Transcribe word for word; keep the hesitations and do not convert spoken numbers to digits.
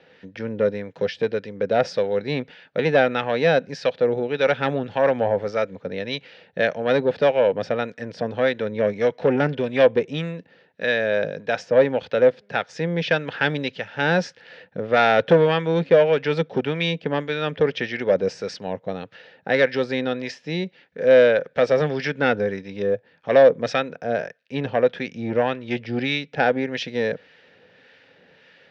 جون دادیم، کشته دادیم، به دست آوردیم، ولی در نهایت این ساختار حقوقی داره همونها رو محافظت میکنه. یعنی اومده گفته آقا مثلا انسان‌های دنیا یا کلا دنیا به این دسته‌های مختلف تقسیم میشن، همینه که هست و تو به من بگو که آقا جزء کدومی که من بدونم تو رو چجوری باید استثمار کنم. اگر جزء اینا نیستی پس اصلا وجود نداری دیگه. حالا مثلا این حالا توی ایران یه جوری تعبیر میشه که